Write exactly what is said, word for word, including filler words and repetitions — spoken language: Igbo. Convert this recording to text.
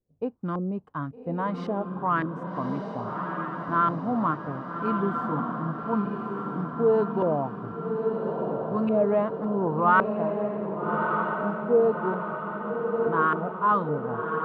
Economic and Financial Crimes Commission na-ahụ maka ịlụso mpụ mpụ ego ọgụ, gụnyere nrụrụ aka, mpụ ego, na aghụghọ.